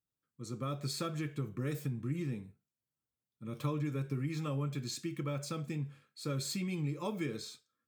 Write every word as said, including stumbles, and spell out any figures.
was about the subject of breath and breathing. And I told you that the reason I wanted to speak about something so seemingly obvious